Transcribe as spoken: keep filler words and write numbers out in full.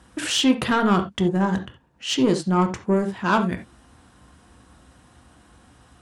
If she cannot do that, she is not worth having.